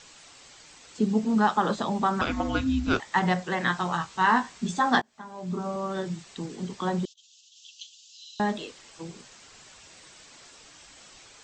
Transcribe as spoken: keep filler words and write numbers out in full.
Sibuk nggak? Kalau seumpama emang lagi nggak ada plan atau apa, bisa nggak kita ngobrol gitu untuk lanjut gitu.